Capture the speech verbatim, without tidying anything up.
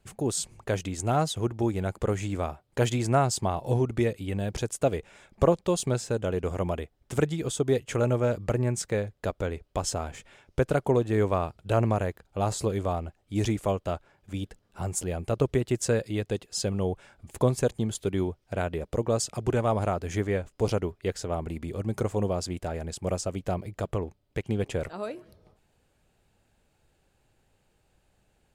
vkus. Každý z nás hudbu jinak prožívá. Každý z nás má o hudbě jiné představy. Proto jsme se dali dohromady. Tvrdí o sobě členové brněnské kapely Pasáž. Petra Kolodějová, Dan Marek, László Iván, Jiří Falta, Vít Hanslian. Tato pětice je teď se mnou v koncertním studiu Rádia Proglas a bude vám hrát živě v pořadu, jak se vám líbí. Od mikrofonu vás vítá Janis Moras a vítám i kapelu. Pěkný večer. Ahoj.